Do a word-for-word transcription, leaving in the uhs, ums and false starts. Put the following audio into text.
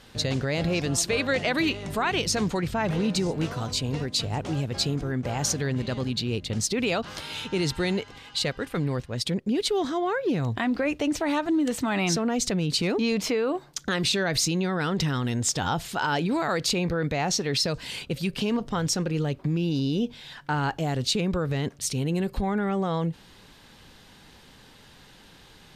In Grand Haven's favorite, every Friday at seven forty-five, we do what we call Chamber Chat. We have a Chamber Ambassador in the W G H N studio. It is Bryn Shepard from Northwestern Mutual. How are you? I'm great. Thanks for having me this morning. So nice to meet you. You too. I'm sure I've seen you around town and stuff. Uh, you are a Chamber Ambassador, so if you came upon somebody like me uh, at a Chamber event, standing in a corner alone,